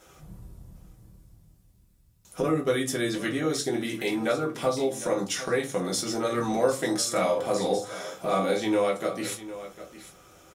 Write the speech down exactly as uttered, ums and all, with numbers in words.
Hello everybody, today's video is going to be another puzzle from Trayfun. This is another morphing style puzzle. Um, as you know, I've got the